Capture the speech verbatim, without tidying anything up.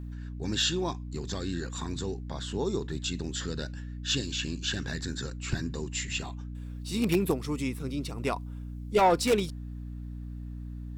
我们希望有朝一日杭州把所有对机动车的限行限牌政策全都取消。习近平总书记曾经强调，要建立